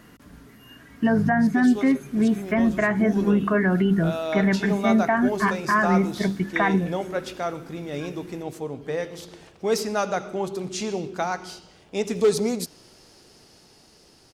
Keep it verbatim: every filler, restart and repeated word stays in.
Los danzantes visten trajes muy coloridos que representan a aves tropicales. Que não praticaram crime ainda ou que não foram pegos. Com esse nada consta, tiram um C A C. Entre dois mil e